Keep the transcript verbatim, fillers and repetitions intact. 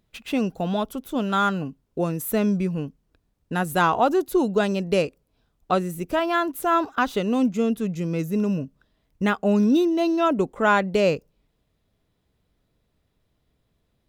twitwi nkɔmmɔ toto n'ano wɔ nsɛm bi ho. Na za ɔde to gua nye dɛ ɔde sika yantam ahyɛ no dwonto dwumezi no mu na onyi n'enyo do kra dɛ